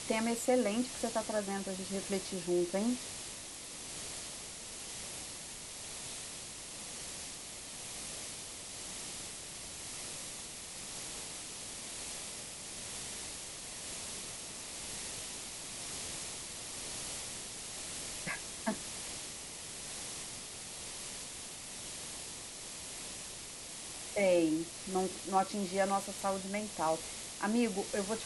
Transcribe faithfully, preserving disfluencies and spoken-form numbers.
Tema excelente que você está trazendo para a gente refletir junto, hein? Tem, não, não atingir a nossa saúde mental. Amigo, eu vou te